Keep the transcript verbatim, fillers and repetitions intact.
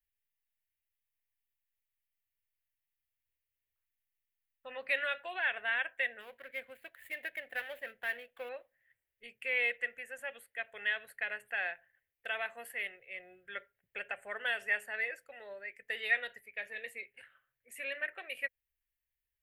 Como que no acobardarte, ¿no? Porque justo que siento que entramos en pánico y que te empiezas a buscar, a poner a buscar hasta trabajos en, en blo- plataformas, ya sabes, como de que te llegan notificaciones y, y si le marco a mi jefe.